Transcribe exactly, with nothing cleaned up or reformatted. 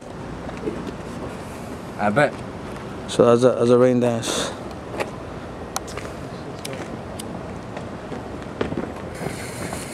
I bet. So as a as a rain dance.